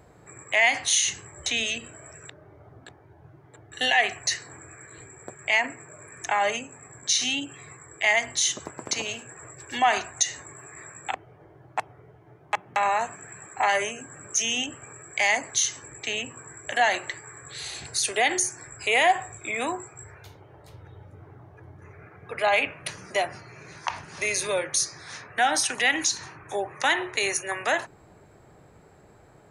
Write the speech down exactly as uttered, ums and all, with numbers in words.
H T light, M I G H T might, R I G H T right. Students, here you write them, these words. Now students, open page number